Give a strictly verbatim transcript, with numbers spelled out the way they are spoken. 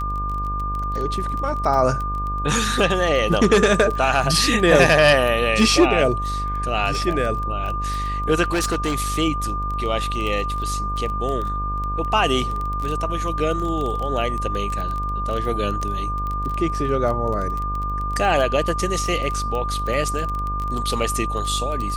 Aí eu tive que matá-la. É, não. Tá... De chinelo. É, é, de chinelo. Claro, claro, de chinelo. Cara, claro. Outra coisa que eu tenho feito, que eu acho que é, tipo assim, que é bom, eu parei. Mas eu tava jogando online também, cara. Eu tava jogando também. O que que você jogava online? Cara, agora tá tendo esse Xbox Pass, né? Não precisa mais ter consoles.